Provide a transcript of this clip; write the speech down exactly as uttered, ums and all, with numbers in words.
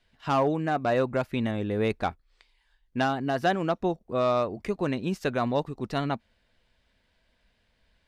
hauna biography inayoeleweka. Na nadhani unapo uh, ukiwa kwenye Instagram au ukikutana na